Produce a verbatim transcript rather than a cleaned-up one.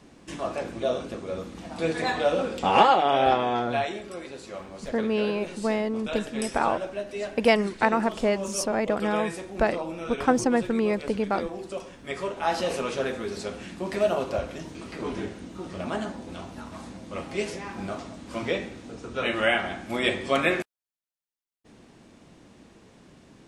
No, acá el jurado, este jurado. Entonces este jurado, ah. la improvisación. O sea, for me, when thinking about, again, I don't have kids, so I don't know, but what comes to mind for me, I'm thinking about. Mejor haya desarrollado la improvisación. ¿Con qué van a votar? ¿Con la mano? No. ¿Con los pies? No. ¿Con qué? El programa. Muy bien. Con el